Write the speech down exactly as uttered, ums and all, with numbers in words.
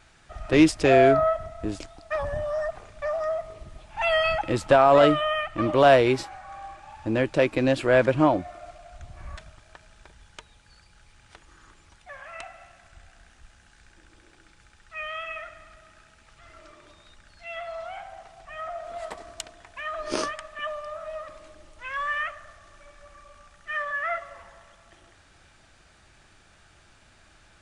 These two is is Dolly and Blaze, and they're taking this rabbit home.